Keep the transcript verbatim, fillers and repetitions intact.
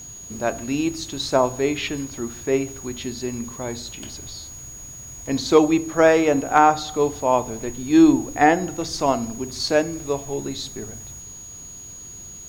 that leads to salvation through faith which is in Christ Jesus. And so we pray and ask, O Father, that you and the Son would send the Holy Spirit